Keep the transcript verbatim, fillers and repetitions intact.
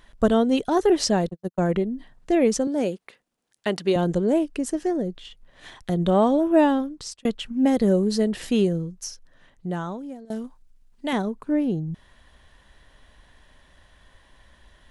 But on the other side of the garden there is a lake, and beyond the lake is a village, and all around stretch meadows and fields, now yellow, now green.